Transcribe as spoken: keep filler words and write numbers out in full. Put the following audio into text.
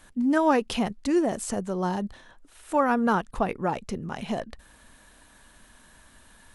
"No, I can't do that," said the lad, "for I'm not quite right in my head."